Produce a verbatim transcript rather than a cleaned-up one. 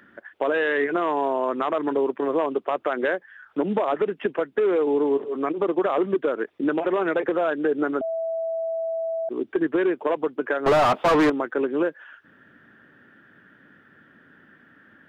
பழைய இனம் நாடாளுமன்ற உறுப்பினர்கள் வந்து பார்த்தாங்க. ரொம்ப அதிர்ச்சி பட்டு ஒரு நண்பர் கூட அழுந்துட்டாரு. இந்த மாதிரி எல்லாம் நடக்குதா, இந்த இத்தனை பேர் கொலைப்பட்டிருக்காங்களா அசாவிய மக்களுக்கு